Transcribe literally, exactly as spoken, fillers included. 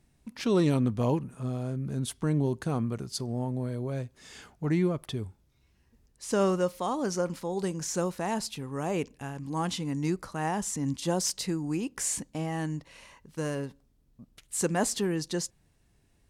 Chilly on the boat, uh, and spring will come, but it's a long way away. What are you up to? So the fall is unfolding so fast, you're right. I'm launching a new class in just two weeks, and the semester is just